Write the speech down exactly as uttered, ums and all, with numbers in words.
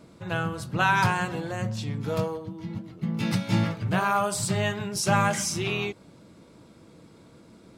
I was blind and let you go. Now since I see